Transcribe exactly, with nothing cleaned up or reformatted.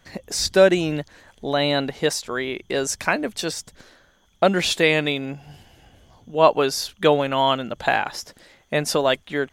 studying land history is kind of just understanding what was going on in the past. And so, like, you're